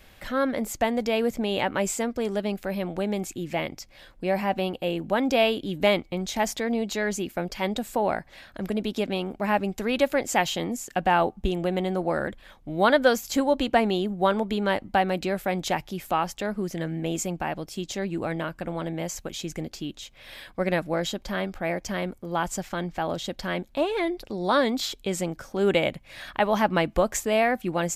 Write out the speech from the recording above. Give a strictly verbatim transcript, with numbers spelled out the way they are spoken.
Come and spend the day with me at my Simply Living for Him women's event. We are having a one-day event in Chester, New Jersey from ten to four. I'm going to be giving, we're having three different sessions about being women in the Word. One of those two will be by me. One will be my, by my dear friend Jackie Foster, who's an amazing Bible teacher. You are not going to want to miss what she's going to teach. We're going to have worship time, prayer time, lots of fun fellowship time, and lunch is included. I will have my books there if you want to